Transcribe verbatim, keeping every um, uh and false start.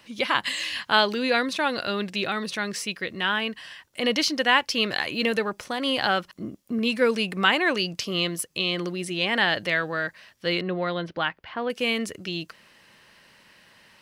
Yeah. Uh, Louis Armstrong owned the Armstrong Secret Nine. In addition to that team, you know, there were plenty of Negro League minor league teams in Louisiana. There were the New Orleans Black Pelicans, the